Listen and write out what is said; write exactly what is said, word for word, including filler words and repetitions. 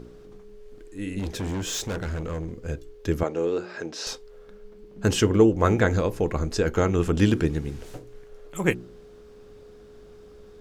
i interviews snakker han om, at det var noget, hans, hans psykolog mange gange havde opfordret ham til at gøre noget for lille Benjamin. Okay.